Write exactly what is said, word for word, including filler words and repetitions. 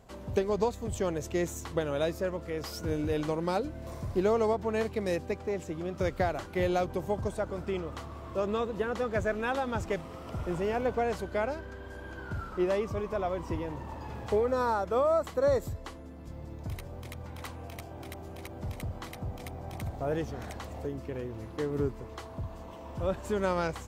Tengo dos funciones, que es, bueno, el Eye Servo, que es el, el normal, y luego lo voy a poner que me detecte el seguimiento de cara, que el autofoco sea continuo. Entonces no, ya no tengo que hacer nada más que enseñarle cuál es su cara y de ahí solita la voy a ir siguiendo. Una, dos, tres. Padrísimo, está increíble, qué bruto. Vamos a hacer una más.